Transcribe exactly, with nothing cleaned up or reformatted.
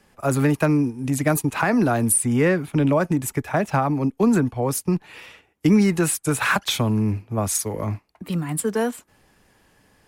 Also wenn ich dann diese ganzen Timelines sehe von den Leuten, die das geteilt haben und Unsinn posten, irgendwie das, das hat schon was so. Wie meinst du das?